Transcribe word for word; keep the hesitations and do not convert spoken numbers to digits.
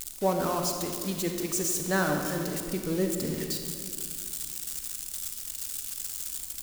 One asked if Egypt existed now and if people lived in it.